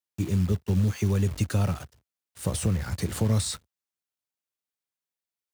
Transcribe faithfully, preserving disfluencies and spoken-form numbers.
بالطموح والابتكارات، فصنعت الفرص